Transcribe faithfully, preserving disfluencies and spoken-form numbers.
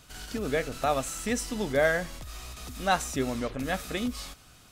Que lugar que eu tava? Sexto lugar. Nasceu uma minhoca na minha frente.